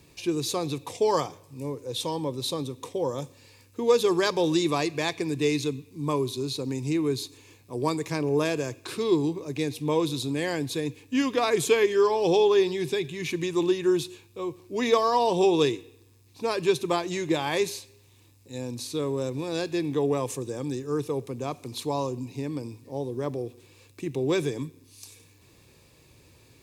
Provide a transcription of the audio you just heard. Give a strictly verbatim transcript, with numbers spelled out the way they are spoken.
to the sons of Korah, a psalm of the sons of Korah, who was a rebel Levite back in the days of Moses. I mean, he was one that kind of led a coup against Moses and Aaron, saying, you guys say you're all holy and you think you should be the leaders. We are all holy. It's not just about you guys. And so, uh, well, that didn't go well for them. The earth opened up and swallowed him and all the rebel people with him.